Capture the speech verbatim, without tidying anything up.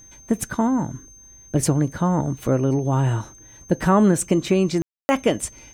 that's calm. But it's only calm for a little while. The calmness can change in seconds.